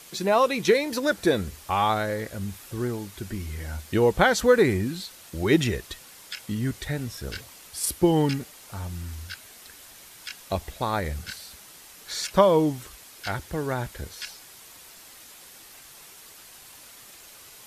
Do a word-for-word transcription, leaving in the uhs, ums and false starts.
Personality James Lipton. I am thrilled to be here. Your password is widget. Utensil. Spoon. Um. Appliance. Stove. Apparatus.